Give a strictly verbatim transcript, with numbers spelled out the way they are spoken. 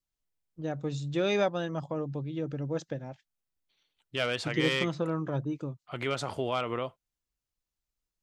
Ya, pues yo iba a ponerme a jugar un poquillo, pero puedo esperar. Ya ves, Si quieres aquí, podemos hablar un ratico. aquí vas a jugar, bro.